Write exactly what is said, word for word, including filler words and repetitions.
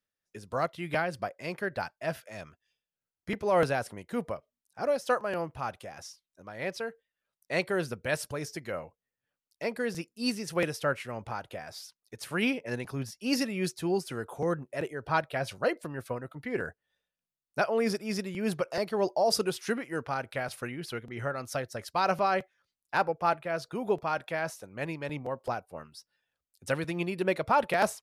is brought to you guys by Anchor dot f m. People are always asking me, Koopa, how do I start my own podcast? And my answer, Anchor is the best place to go. Anchor is the easiest way to start your own podcast. It's free, and it includes easy-to-use tools to record and edit your podcast right from your phone or computer. Not only is it easy to use, but Anchor will also distribute your podcast for you so it can be heard on sites like Spotify, Apple Podcasts, Google Podcasts, and many, many more platforms. It's everything you need to make a podcast,